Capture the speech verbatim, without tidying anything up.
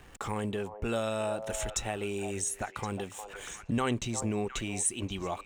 kind of Blur, the Fratellis, that kind of nineties, noughties indie rock.